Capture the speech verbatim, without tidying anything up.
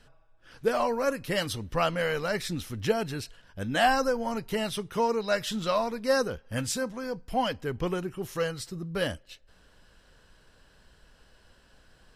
They already canceled primary elections for judges, and now they want to cancel court elections altogether and simply appoint their political friends to the bench.